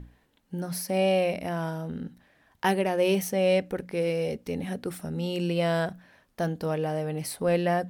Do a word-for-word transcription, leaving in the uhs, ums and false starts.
no sé, um, agradece porque tienes a tu familia, tanto a la de Venezuela